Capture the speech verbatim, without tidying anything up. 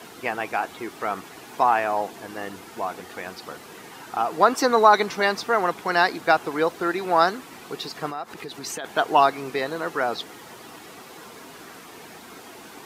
Again, I got to from File and then Log and Transfer. Uh, once in the Log and Transfer, I want to point out you've got the Real thirty-one, which has come up because we set that logging bin in our browser.